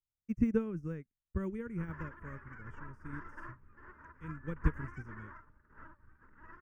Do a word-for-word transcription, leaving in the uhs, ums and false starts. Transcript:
E T though is like, bro, we already have that for our congressional seats, and what difference does it make?